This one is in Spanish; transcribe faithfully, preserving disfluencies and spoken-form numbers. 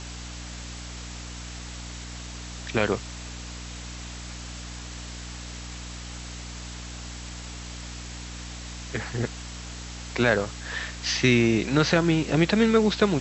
Claro, claro. Sí, no sé, a mí, a mí también me gusta mucho.